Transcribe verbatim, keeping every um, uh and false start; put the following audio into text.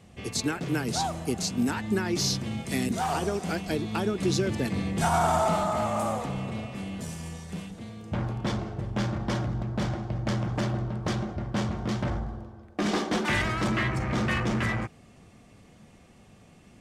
It's not nice. It's not nice, and I don't. I, I, I don't deserve that.